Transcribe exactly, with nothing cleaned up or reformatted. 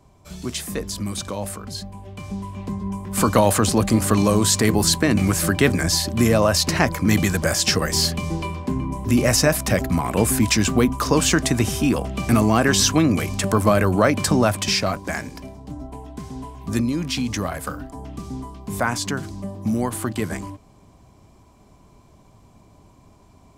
which fits most golfers. For golfers looking for low, stable spin with forgiveness, the L S Tech may be the best choice. The S F Tech model features weight closer to the heel and a lighter swing weight to provide a right-to-left shot bend. The new G Driver. Faster, more forgiving.